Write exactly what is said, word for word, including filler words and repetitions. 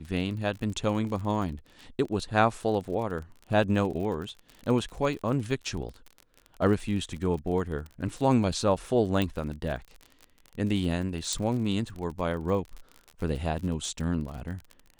Vane had been towing behind. It was half full of water, had no oars, and was quite unvictualled. I refused to go aboard her, and flung myself full length on the deck. In the end, they swung me into her by a rope, for they had no stern ladder,